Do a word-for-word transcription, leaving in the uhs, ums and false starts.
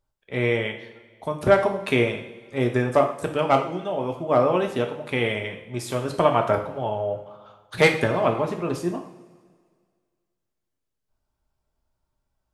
Eh, contra como que eh, de verdad se puede jugar uno o dos jugadores y ya como que misiones para matar como gente, ¿no? Algo así por el estilo.